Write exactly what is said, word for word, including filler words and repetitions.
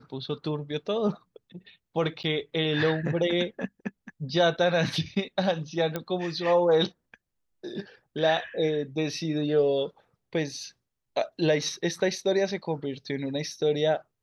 puso turbio todo, porque el hombre ya tan anci- anciano como su abuelo, la eh, decidió, pues, a- la his- esta historia se convirtió en una historia